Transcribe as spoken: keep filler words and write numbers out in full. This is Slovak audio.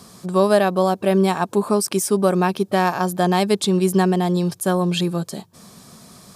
Dôvera bola pre mňa a puchovský súbor Makita azda najväčším vyznamenaním v celom živote.